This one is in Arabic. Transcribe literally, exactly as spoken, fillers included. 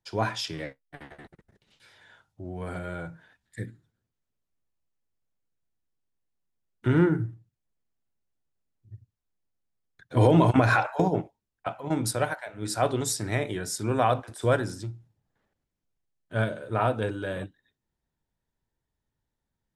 مش وحش يعني. و امم هم هم حقهم، حقهم بصراحة كانوا يصعدوا نص نهائي، بس لولا عضة سواريز دي. آه العض ال...